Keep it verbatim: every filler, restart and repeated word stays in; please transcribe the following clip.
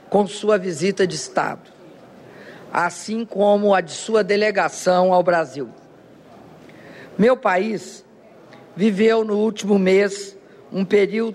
com sua visita de Estado, assim como a de sua delegação ao Brasil. Meu país viveu no último mês um período